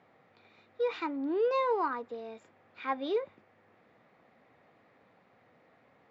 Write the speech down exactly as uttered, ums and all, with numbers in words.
You have no ideas, have you?